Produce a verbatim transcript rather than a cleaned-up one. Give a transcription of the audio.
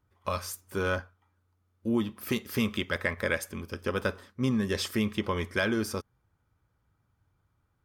azt úgy fényképeken keresztül mutatja be. Tehát minden egyes fénykép, amit lelősz, az